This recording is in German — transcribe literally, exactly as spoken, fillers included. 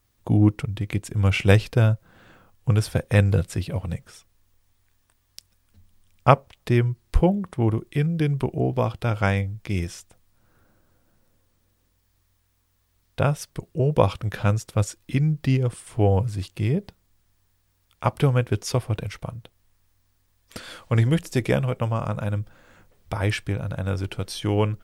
gut und dir geht's immer schlechter und es verändert sich auch nichts. Ab dem Punkt, wo du in den Beobachter reingehst, das beobachten kannst, was in dir vor sich geht, ab dem Moment wird es sofort entspannt. Und ich möchte es dir gerne heute nochmal an einem Beispiel, an einer Situation